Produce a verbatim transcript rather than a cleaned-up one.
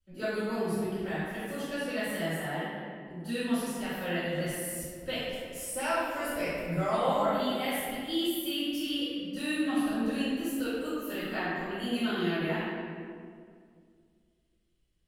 Jag går igång så mycket på det här. För det första så vill jag säga så här. Du måste skaffa dig respekt. Self-respect, girl. R E S P E C T. Du måste, om du inte står upp för dig själv kommer ingen annan göra det.